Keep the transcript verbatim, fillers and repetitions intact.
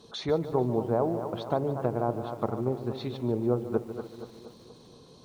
Les seccions del museu estan integrades per més de sis milions de persones.